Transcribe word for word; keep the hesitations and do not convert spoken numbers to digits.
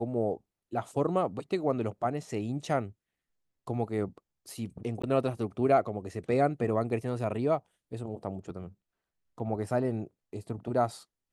como la forma, ¿viste que cuando los panes se hinchan, como que si encuentran otra estructura, como que se pegan, pero van creciendo hacia arriba? Eso me gusta mucho también. Como que salen estructuras